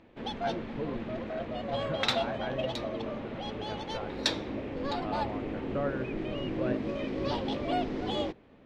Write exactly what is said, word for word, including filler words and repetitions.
I would totally do that. I, I didn't know it was the starter, but